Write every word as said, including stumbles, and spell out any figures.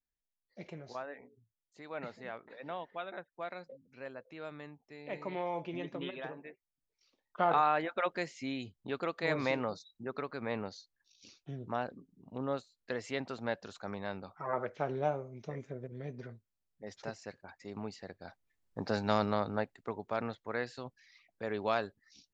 Es que no sé. Cuadra- sí, bueno, sí, a- no, cuadras, cuadras Es relativamente como ni, quinientos ni metros. grandes. Claro, Ah, yo creo que sí, yo creo que pues sí. menos, yo creo que menos, Mm. más, unos trescientos metros caminando. Ah, pues está al lado entonces del metro. Sí. Está cerca, sí, muy cerca. Entonces no, no, no hay que preocuparnos por eso, pero igual.